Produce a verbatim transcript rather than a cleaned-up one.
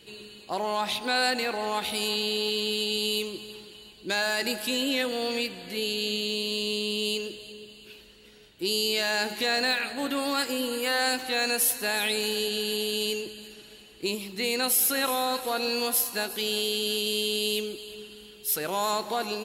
الرحمن الرحيم مالك يوم الدين إياك نعبد وإياك نستعين اهدنا الصراط المستقيم صراط